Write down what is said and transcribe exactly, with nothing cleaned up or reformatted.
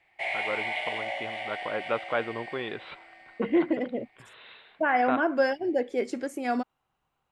Agora a gente falou em termos da quais, das quais eu não conheço. Tá, é Tá. uma banda que, tipo assim, é uma